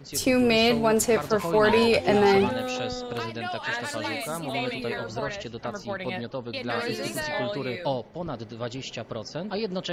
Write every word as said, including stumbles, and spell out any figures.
Two mid, one's hit for forty, and then... przez prezydenta Krzysztofa Żuka. Mówimy tutaj o wzroście dotacji podmiotowych dla instytucji kultury o ponad dwadzieścia procent, a jednocześnie